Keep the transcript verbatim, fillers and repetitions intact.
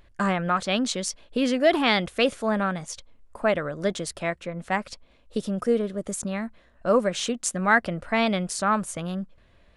I am not anxious. He's a good hand, faithful and honest. Quite a religious character, in fact," he concluded with a sneer. "Overshoots the mark in praying and psalm singing."